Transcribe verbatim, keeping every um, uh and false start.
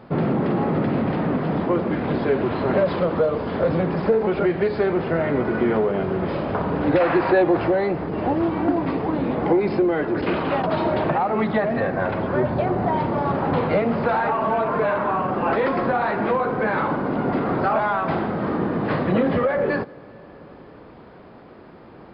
Supposed to be disabled train. Yes, no, Bill. It's a disabled train. Supposed to be a disabled train with the D O A underneath. You got a disabled train? Police emergency. How do we get there now? Inside northbound. Inside northbound. Now, can you direct us?